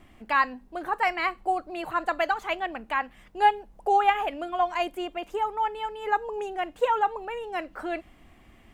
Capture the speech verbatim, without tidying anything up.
กันมึงเข้าใจไหมกูมีความจำเป็นต้องใช้เงินเหมือนกันเงินกูยังเห็นมึงลงไอจีไปเที่ยวโน่นนี่นี่แล้วมึงมีเงินเที่ยวแล้วมึงไม่มีเงินคืน